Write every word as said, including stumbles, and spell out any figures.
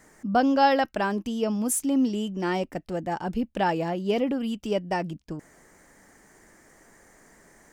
ಬಂಗಾಳ ಪ್ರಾಂತೀಯ Muslim league ನಾಯಕತ್ವದ ಅಭಿಪ್ರಾಯ ಎರಡು ರೀತಿಯದ್ದಾಗಿತ್ತು.